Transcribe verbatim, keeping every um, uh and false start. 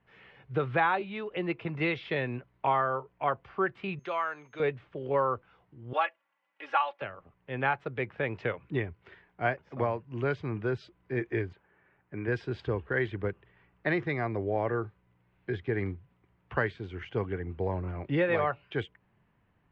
The value and the condition are are pretty darn good for what is out there, and that's a big thing too. Yeah. I, so. Well, listen, this is, and this is still crazy, but anything on the water is getting, prices are still getting blown out. Yeah, they like, are. Just